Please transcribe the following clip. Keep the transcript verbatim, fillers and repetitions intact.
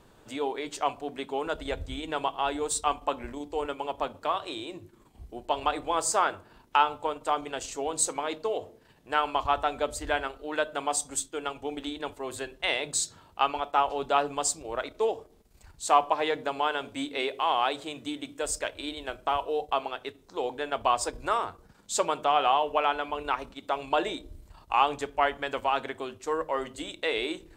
D O H ang publiko na tiyakin na maayos ang pagluluto ng mga pagkain upang maiwasan ang kontaminasyon sa mga ito. Nang makatanggap sila ng ulat na mas gusto ng bumili ng frozen eggs ang mga tao dahil mas mura ito. Sa pahayag naman ng B A I, hindi ligtas kainin ng tao ang mga itlog na nabasag na. Samantala, wala namang nakikitang mali ang Department of Agriculture or D A